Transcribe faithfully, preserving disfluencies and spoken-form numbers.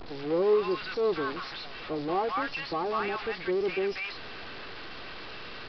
rows of servers, the largest biometric database